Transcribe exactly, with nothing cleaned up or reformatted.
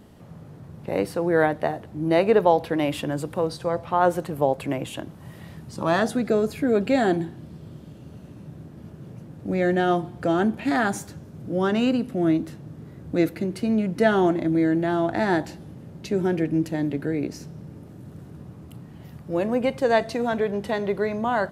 Okay, so we're at that negative alternation as opposed to our positive alternation. So as we go through again, we are now gone past one eighty point. We have continued down and we are now at two hundred ten degrees. When we get to that two hundred ten degree mark,